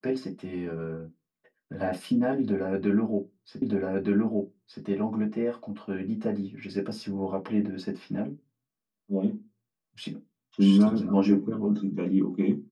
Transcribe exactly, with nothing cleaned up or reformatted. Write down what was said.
rappelle, c'était, heu, la finale de la de l'Euro. C'était de la de l'Euro. C'était l'Angleterre contre l'Italie. Je sais pas si vous vous rappelez de cette finale? Oui. Si si vous Finale avez mangé Angleterre contre Italie, OK.